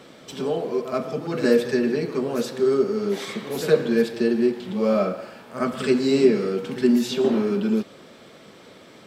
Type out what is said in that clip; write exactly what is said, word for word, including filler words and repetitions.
Justement, à propos de la F T L V, comment est-ce que euh, ce concept de F T L V qui doit imprégner euh, toutes les missions de, de nos